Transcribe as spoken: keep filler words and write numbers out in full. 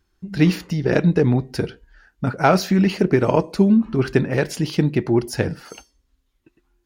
trifft die werdende Mutter, nach ausführlicher Beratung durch den ärztlichen Geburtshelfer.